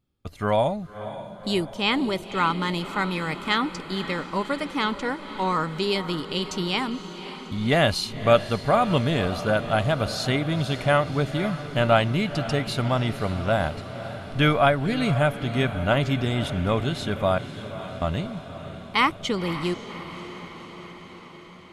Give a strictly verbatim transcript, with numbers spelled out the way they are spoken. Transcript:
Withdrawal? You can withdraw money from your account either over the counter or via the A T M. Yes, but the problem is that I have a savings account with you, and I need to take some money from that. Do I really have to give ninety days notice if I... money? Actually, you...